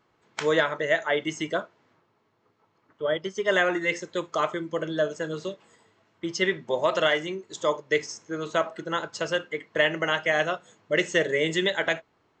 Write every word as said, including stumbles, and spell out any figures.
वो यहाँ पे है आईटीसी का। तो आईटीसी का लेवल देख सकते हो काफ़ी इंपॉर्टेंट लेवल है दोस्तों। पीछे भी बहुत राइजिंग स्टॉक देख सकते हो दोस्तों आप, कितना अच्छा सा एक ट्रेंड बना के आया था, बड़ी से रेंज में अटक